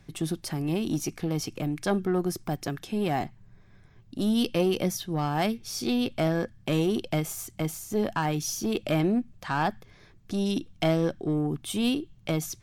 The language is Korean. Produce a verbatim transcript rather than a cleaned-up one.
주소창에 이지클래식 엠 닷 블로그스팟 닷 케이알 easyclassicm 닷 블로그스팟